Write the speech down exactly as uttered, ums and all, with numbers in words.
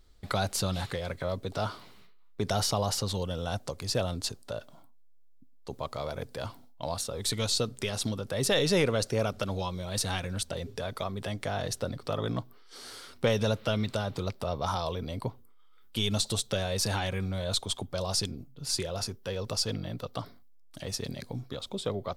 Että se on ehkä järkevää pitää, pitää salassa suunnilleen. Et toki siellä nyt sitten tupakaverit ja omassa yksikössä ties, mutta ei se, ei se hirveästi herättänyt huomioon, ei se häirinyt sitä intti-aikaa mitenkään, ei sitä niinku tarvinnut peitellä tai mitään, että yllättävän vähän oli niinku kiinnostusta ja ei se häirinnyt, ja joskus kun pelasin siellä sitten iltaisin, niin tota, ei siinä niinku, joskus joku